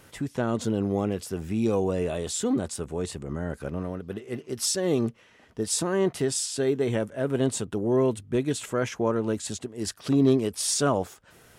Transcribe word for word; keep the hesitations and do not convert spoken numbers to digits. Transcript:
two thousand one, it's the V O A. I assume that's the Voice of America. I don't know, but it, it's saying that scientists say they have evidence that the world's biggest freshwater lake system is cleaning itself.